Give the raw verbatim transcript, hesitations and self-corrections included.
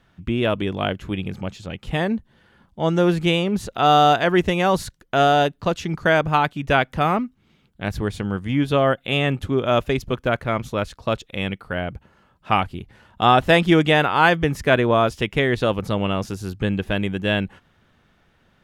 B, I'll be live tweeting as much as I can on those games. Uh, everything else, uh, clutch and crab hockey dot com. That's where some reviews are, and to uh, facebook dot com slash clutch and crab hockey. Uh, thank you again. I've been Scotty Waz. Take care of yourself and someone else. This has been Defending the Den.